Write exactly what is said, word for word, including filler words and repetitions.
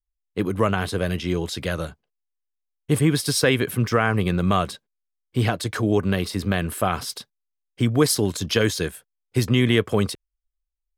It would run out of energy altogether. If he was to save it from drowning in the mud, he had to coordinate his men fast. He whistled to Joseph, his newly appointed